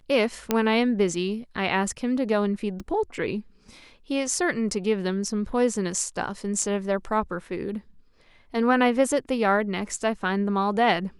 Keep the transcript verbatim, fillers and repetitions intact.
If, when I am busy, I ask him to go and feed the poultry, he is certain to give them some poisonous stuff instead of their proper food. And when I visit the yard next, I find them all dead.